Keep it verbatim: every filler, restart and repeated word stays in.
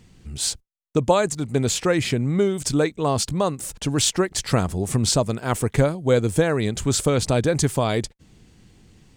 The Biden administration moved late last month to restrict travel from southern Africa, where the variant was first identified.